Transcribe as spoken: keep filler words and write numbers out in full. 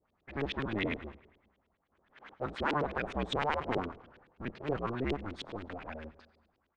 Ich möchte leben. Und zwar noch etwas machen mit ihrer Lebensunterhalt.